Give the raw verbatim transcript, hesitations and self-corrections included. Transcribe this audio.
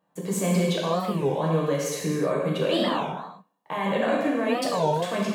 the percentage of people on your list who opened your email. And an open rate of twenty